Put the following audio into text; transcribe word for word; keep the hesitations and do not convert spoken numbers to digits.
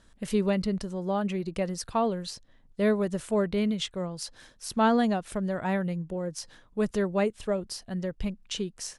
If he went into the laundry to get his collars, there were the four Danish girls, smiling up from their ironing boards, with their white throats and their pink cheeks.